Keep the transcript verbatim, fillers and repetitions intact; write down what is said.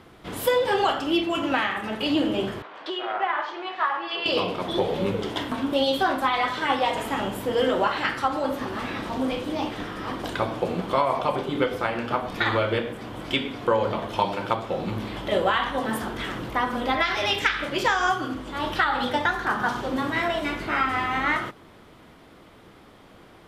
ซึ่งทั้งหมดที่พี่พูดมามันก็อยู่ในกิฟต์แล้วใช่ไหมคะพี่ต้องครับผมอย่างนี้สนใจแล้วค่ะอยากจะสั่งซื้อหรือว่าหาข้อมูลสามารถหาข้อมูลได้ที่ไหนคะครับผมก็เข้าไปที่เว็บไซต์นะครับ ดับเบิลยู ดับเบิลยู ดับเบิลยู ดอท กิฟต์โปร ดอท คอม นะครับผมหรือว่าโทรมาสอบถามตามเบอร์ด้านล่างได้เลยค่ะคุณผู้ชมใช่ค่ะวันนี้ก็ต้องขอขอบคุณมากๆเลยนะคะ